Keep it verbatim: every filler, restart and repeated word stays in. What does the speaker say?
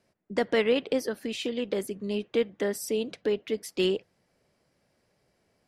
The parade is officially designated the Saint Patrick's Day